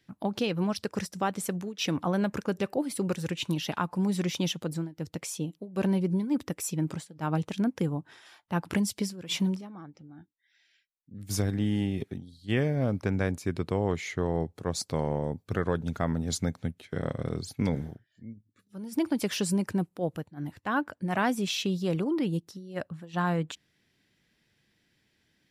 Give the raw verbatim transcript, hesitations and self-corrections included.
Окей, ви можете користуватися будь-чим, але, наприклад, для когось Uber зручніше, а комусь зручніше подзвонити в таксі. Uber не відмінив таксі, він просто дав альтернативу. Так, в принципі, з вирощеними діамантами. Взагалі є тенденції до того, що просто природні камені зникнуть, ну... Вони зникнуть, якщо зникне попит на них, так? Наразі ще є люди, які вважають,